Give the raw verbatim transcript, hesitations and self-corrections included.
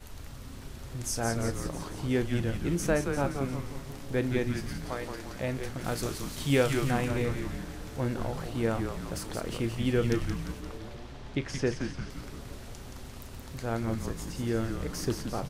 Und sagen jetzt auch hier wieder Inside Button, wenn wir dieses Point End, also hier hineingehen, und auch hier das gleiche wieder mit Exit. Sagen wir uns jetzt hier Exit Button.